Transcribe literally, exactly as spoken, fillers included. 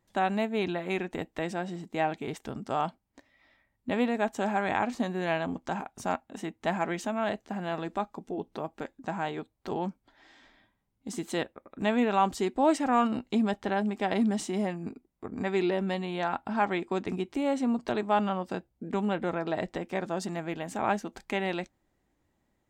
tää Neville irti, ettei saisi sit jälki-istuntoa. Neville katsoi Harry ärsyntyneenä, mutta ha- sa- sitten Harry sanoi, että hänellä oli pakko puuttua p- tähän juttuun. Ja sitten se Neville lampsii pois ja Ron ihmettelee, että mikä ihme siihen Nevilleen meni. Ja Harry kuitenkin tiesi, mutta oli vannonut että Dumbledorelle, ettei kertoisi Nevillen salaisuutta kenelle.